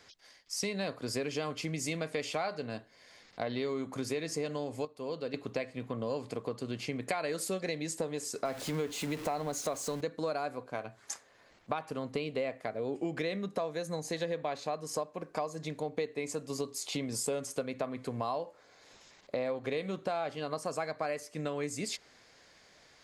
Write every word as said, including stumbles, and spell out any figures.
Sim, né? O Cruzeiro já é um timezinho mais fechado, né? Ali o, o Cruzeiro se renovou todo ali com o técnico novo, trocou todo o time. Cara, eu sou gremista, mas aqui meu time tá numa situação deplorável, cara. Bato, não tem ideia, cara. O, o Grêmio talvez não seja rebaixado só por causa de incompetência dos outros times. O Santos também tá muito mal. É, o Grêmio tá. A nossa zaga parece que não existe.